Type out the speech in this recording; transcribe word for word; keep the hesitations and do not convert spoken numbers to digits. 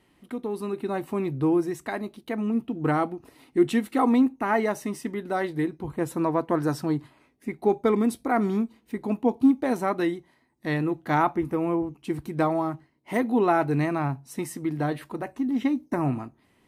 que eu estou usando aqui no iPhone doze, esse carinha aqui que é muito brabo. Eu tive que aumentar aí a sensibilidade dele, porque essa nova atualização aí ficou, pelo menos para mim, ficou um pouquinho pesado aí é, no capa, então eu tive que dar uma regulada, né, na sensibilidade, ficou daquele jeitão, mano.